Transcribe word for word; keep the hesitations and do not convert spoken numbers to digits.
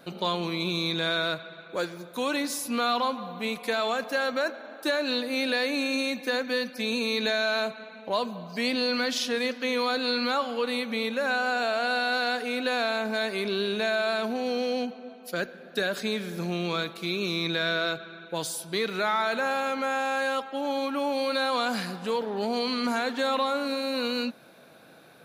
طويلا واذكر اسم ربك وتبتل إليه تبتيلا رب المشرق والمغرب لا إله إلا هو فاتخذه وكيلا واصبر على ما يقولون واهجرهم هجرا